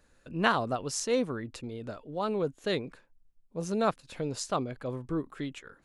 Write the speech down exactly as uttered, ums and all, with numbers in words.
But now that was savory to me that one would think was enough to turn the stomach of a brute creature.